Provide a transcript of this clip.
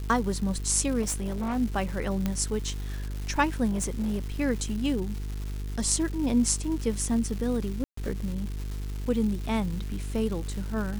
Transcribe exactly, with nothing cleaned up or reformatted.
I was most seriously alarmed by her illness, which, trifling as it may appear to you, a certain instinctive sensibility whispered me, would in the end be fatal to her.